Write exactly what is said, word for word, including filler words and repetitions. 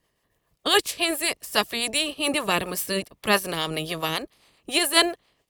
أچھ ہٕنٛزِ سفیدی ہٕنٛدِ ورمہٕ سۭتۍ پرزناونہٕ یِوان یہِ زن